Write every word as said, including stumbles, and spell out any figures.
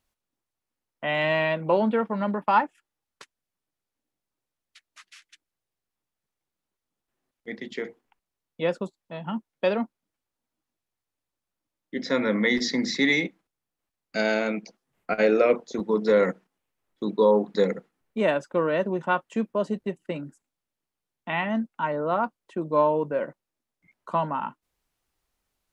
And volunteer for number five. Hey, teacher. Yes, uh-huh. Pedro? It's an amazing city, and I love to go there, to go there. Yes, correct. We have two positive things. And I love to go there, comma.